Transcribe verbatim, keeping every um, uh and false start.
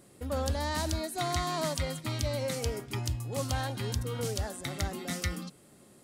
Mbola mizo zespireti, womangi tulu ya zabanda.